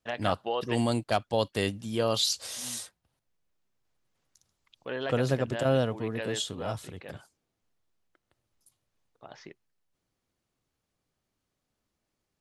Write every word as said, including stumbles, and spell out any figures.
Era No, Capote. Truman Capote, Mm. Dios. ¿Cuál es la ¿Cuál es la capital de la capital de la República República de de Sudáfrica? Sudáfrica? Fácil.